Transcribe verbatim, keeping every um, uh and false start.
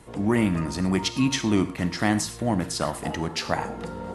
Rings in which each loop can transform itself into a trap.